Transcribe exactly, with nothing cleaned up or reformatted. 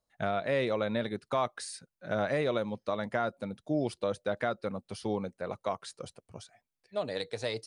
Ää, ei ole neljäkymmentäkaksi, ää, ei ole, mutta olen käyttänyt kuusitoista ja käyttöönottosuunnitteilla kaksitoista prosenttia. No niin, eli se